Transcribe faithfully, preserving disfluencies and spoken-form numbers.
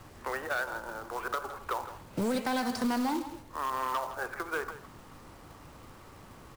Oui, euh, bon, j'ai pas beaucoup de temps. Vous voulez parler à votre maman ? Non, est-ce que vous avez...